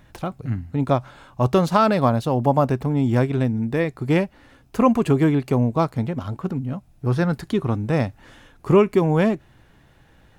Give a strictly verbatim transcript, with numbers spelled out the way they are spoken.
있더라고요. 음. 그러니까 어떤 사안에 관해서 오바마 대통령이 이야기를 했는데 그게 트럼프 저격일 경우가 굉장히 많거든요. 요새는 특히 그런데 그럴 경우에